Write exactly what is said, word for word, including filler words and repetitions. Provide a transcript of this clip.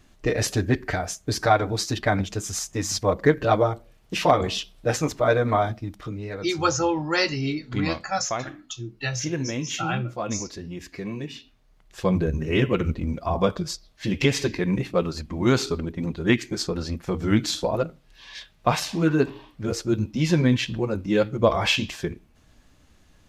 Der erste Vidcast. Bis gerade wusste ich gar nicht, dass es dieses Wort gibt, aber ich freue mich. Lass uns beide mal die Premiere It was already Viele Menschen, vor allem Hoteliers, kennen dich von der Nähe, weil du mit ihnen arbeitest. Viele Gäste kennen dich, weil du sie berührst, weil du mit ihnen unterwegs bist, weil du sie verwöhnst vor allem. Was, würde, was würden diese Menschen wohl an dir überraschend finden?